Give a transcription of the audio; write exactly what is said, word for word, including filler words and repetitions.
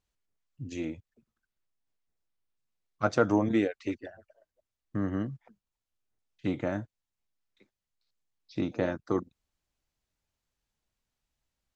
जी। अच्छा, ड्रोन भी है, ठीक है। हम्म हम्म। ठीक है। ठीक है तो।